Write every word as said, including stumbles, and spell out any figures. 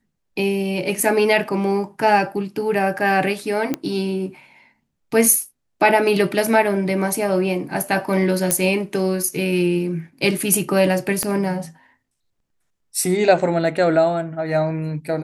eh, examinar como cada cultura, cada región y pues para mí lo plasmaron demasiado bien, hasta con los acentos, eh, el físico de las personas. Sí, la forma en la que hablaban, había un que